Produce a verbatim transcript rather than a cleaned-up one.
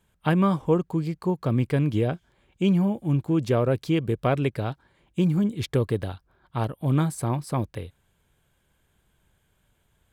ᱟᱭᱢᱟ ᱦᱚᱲ ᱠᱚᱜᱮ ᱠᱚ ᱠᱟᱹᱢᱤ ᱠᱟᱱ ᱜᱮᱭᱟ ᱾ ᱤᱧᱦᱚᱸ ᱩᱱᱠᱩ ᱡᱟᱣᱨᱟᱠᱤᱭᱟᱹ ᱵᱮᱯᱟᱨ ᱞᱮᱠᱟ ᱤᱧᱦᱚᱸᱧ ᱥᱴᱚᱠ ᱮᱫᱟ ᱾ ᱟᱨ ᱚᱱᱟ ᱥᱟᱶ ᱥᱟᱶᱛᱮ